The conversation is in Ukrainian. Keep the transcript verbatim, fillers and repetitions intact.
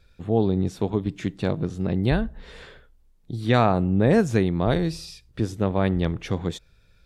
волені свого відчуття визнання, я не займаюсь пізнаванням чогось